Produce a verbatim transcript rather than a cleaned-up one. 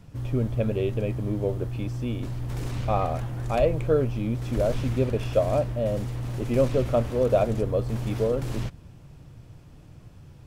too intimidated to make the move over to P C, uh, I encourage you to actually give it a shot, and if you don't feel comfortable adapting to a mouse and keyboard,